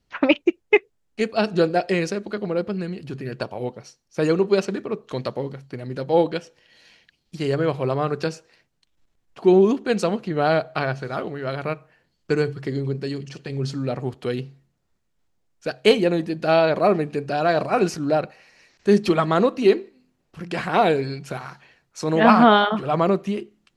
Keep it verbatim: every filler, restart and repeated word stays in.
¿Qué pa- Yo andaba, en esa época, como era de pandemia, yo tenía el tapabocas. O sea, ya uno podía salir, pero con tapabocas. Tenía mi tapabocas. Y ella me bajó la mano, chas. Todos pensamos que iba a, a hacer algo, me iba a agarrar. Pero después que me di cuenta yo, yo tengo el celular justo ahí. O sea, ella no intentaba agarrarme, intentaba agarrar el celular. Entonces yo la manoteé, porque ajá, o sea, eso no va. Yo Ajá. la manoteé